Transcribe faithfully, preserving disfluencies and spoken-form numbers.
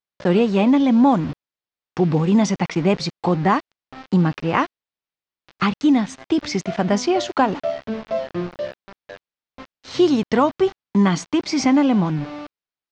ιστορία για ένα λεμόνι που μπορεί να σε ταξιδέψει κοντά ή μακριά, αρκεί να στύψεις τη φαντασία σου καλά. Χίλιοι τρόποι να στύψεις ένα λεμόνι.